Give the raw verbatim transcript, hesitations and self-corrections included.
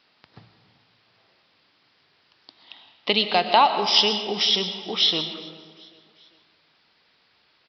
Три кота ушиб, ушиб, ушиб.